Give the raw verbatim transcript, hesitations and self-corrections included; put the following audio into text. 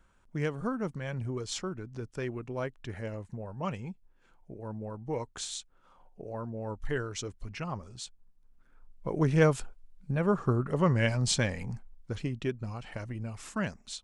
We have heard of men who asserted that they would like to have more money, or more books, or more pairs of pajamas. But we have never heard of a man saying that he did not have enough friends.